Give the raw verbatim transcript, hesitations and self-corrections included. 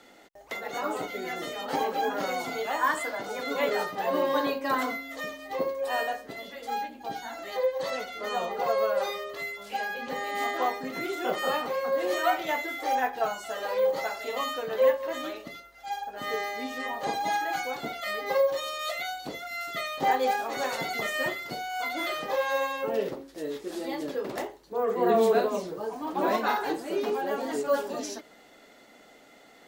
Ah, ça va bien vous. Vous prenez quand? Jeudi prochain. Encore plus de huit jours, quoi. Il y a toutes les vacances, alors ils partiront que le mercredi. Ça va faire huit jours encore complets, quoi. Allez, au revoir à tous. Au revoir. Allez, c'est bien. Bientôt, ouais. Bonjour.